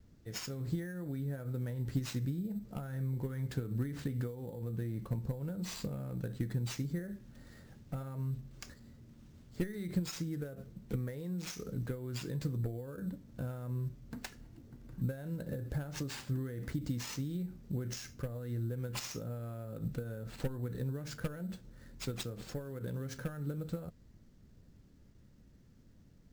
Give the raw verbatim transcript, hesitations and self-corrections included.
Okay, so here we have the main P C B. I'm going to briefly go over the components uh, that you can see here. Um, here you can see that the mains goes into the board, um, then it passes through a P T C, which probably limits uh, the forward inrush current, so it's a forward inrush current limiter.